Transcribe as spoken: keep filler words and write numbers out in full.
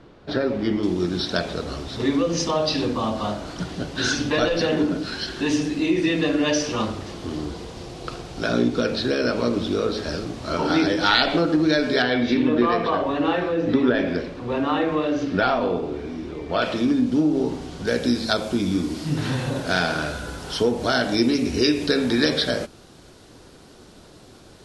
I'll give you instruction also. We will instruct you, Papa. This is better than, this is easier than restaurant. Hmm. Now you consider amongst yourself. Oh, I, I have no difficulty, I will give you direction. Papa, when I was do in, like that. When I was... Now, what you will do, that is up to you. uh, so far giving hint and direction.